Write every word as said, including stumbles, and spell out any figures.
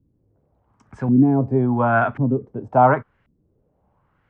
So we now do uh, a product that's direct